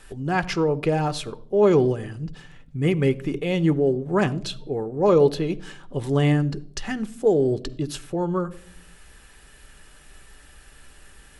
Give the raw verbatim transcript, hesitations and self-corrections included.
Natural gas or oil land may make the annual rent or royalty of land tenfold its former